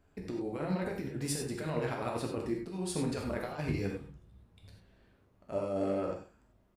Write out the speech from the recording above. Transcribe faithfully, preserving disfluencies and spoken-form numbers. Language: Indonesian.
Itu karena mereka tidak disajikan oleh hal-hal seperti itu semenjak mereka lahir. Uh,